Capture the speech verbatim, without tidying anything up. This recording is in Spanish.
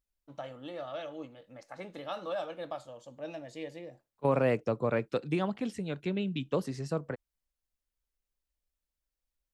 Hay un lío. A ver, uy, me, me estás intrigando, ¿eh? A ver qué pasó. Sorpréndeme, sigue, sigue. Correcto, correcto. Digamos que el señor que me invitó sí se sorprendió.